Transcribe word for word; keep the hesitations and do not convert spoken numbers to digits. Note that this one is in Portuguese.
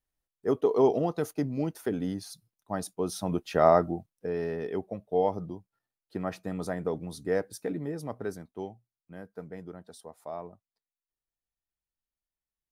Eu tô, eu, ontem eu fiquei muito feliz com a exposição do Thiago. É, eu concordo que nós temos ainda alguns gaps que ele mesmo apresentou, né, também durante a sua fala.